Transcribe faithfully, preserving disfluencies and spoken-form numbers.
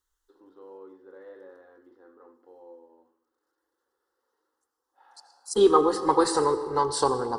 escluso Israele, mi sembra un po'... Sì, ma, quest- ma questo non, non solo nella